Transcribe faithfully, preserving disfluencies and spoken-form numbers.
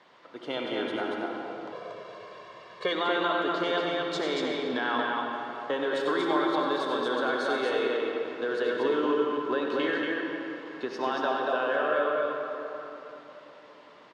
The cam gears now. Okay, line up the cam chain now. And there's three marks on this one. There's actually a, there's a blue link here. Gets lined up with that arrow.